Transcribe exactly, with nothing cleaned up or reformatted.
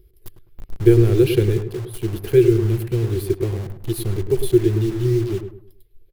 Bernard Lachanette subit très jeune l'influence de ses parents, qui sont des porcelainiers limousins.